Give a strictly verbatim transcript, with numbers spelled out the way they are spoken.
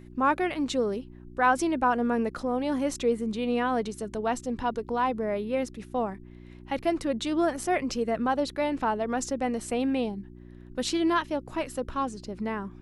Margaret and Julie, browsing about among the colonial histories and genealogies of the Weston Public Library years before, had come to a jubilant certainty that Mother's grandfather must have been the same man, but she did not feel quite so positive now.